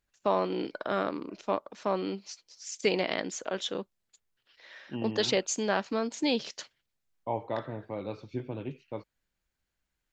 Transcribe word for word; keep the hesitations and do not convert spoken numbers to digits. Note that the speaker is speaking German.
von, ähm, von, von Szene eins. Also Mhm. unterschätzen darf man es nicht. Auf gar keinen Fall. Das ist auf jeden Fall eine richtig krasse